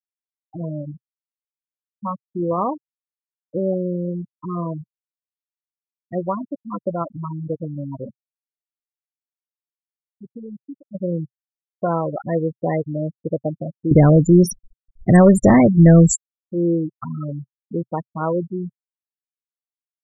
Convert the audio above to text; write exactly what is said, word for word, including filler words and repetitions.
um, talk to you all. And um, I want to talk about mind over matter. In two thousand twelve, I was diagnosed with a bunch of food allergies, and I was diagnosed through um, reflexology.